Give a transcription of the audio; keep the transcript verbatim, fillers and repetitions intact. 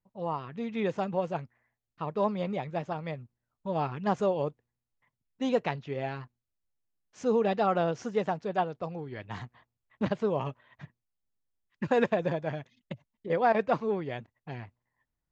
哇，绿绿的山坡上，好多绵羊在上面。哇，那时候我第一个感觉啊，似乎来到了世界上最大的动物园啊。那是我，对对对对，野外的动物园，哎。